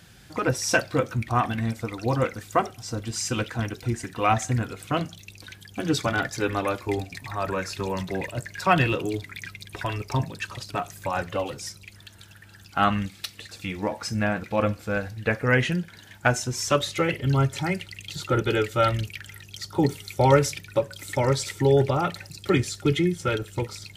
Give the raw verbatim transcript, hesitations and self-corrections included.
I've got a separate compartment here for the water at the front, so I just siliconed a piece of glass in at the front and just went out to my local hardware store and bought a tiny little pond pump which cost about five dollars. Um, just a few rocks in there at the bottom for decoration. As a substrate in my tank, just got a bit of, um, it's called forest, but forest floor bark. It's pretty squidgy, so the frogs